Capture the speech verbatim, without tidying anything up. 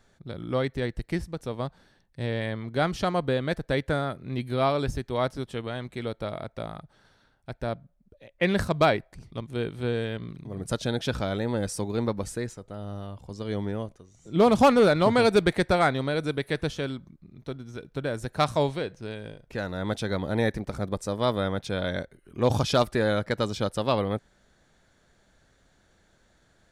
לא הייתי הייטקיסט בצבא, גם שם באמת אתה היית נגרר לסיטואציות שבהן כאילו אתה, אתה, אתה, אין לך בית. ו, ו... אבל מצד שני כשחיילים סוגרים בבסיס, אתה חוזר יומיות. אז... לא, נכון, אני לא אומר את זה בקטע רע, אני אומר את זה בקטע של, אתה יודע, זה ככה עובד. זה... כן, האמת שגם אני הייתי מתכנת בצבא, והאמת שלא חשבתי על הקטע הזה של הצבא, אבל באמת...